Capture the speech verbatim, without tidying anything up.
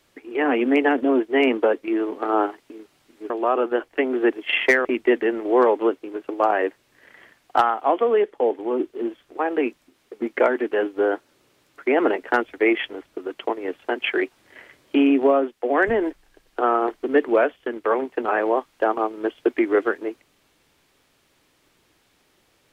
Yeah, you may not know his name, but you, uh, you a lot of the things that Sher he did in the world when he was alive. Uh, Aldo Leopold was, is widely regarded as the preeminent conservationist of the twentieth century. He was born in uh, the Midwest in Burlington, Iowa, down on the Mississippi River. And he